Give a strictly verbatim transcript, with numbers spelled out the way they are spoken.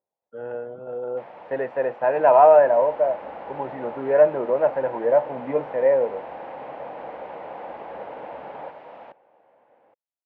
Eh, se les, se les sale la baba de la boca como si no tuvieran neuronas, se les hubiera fundido el cerebro.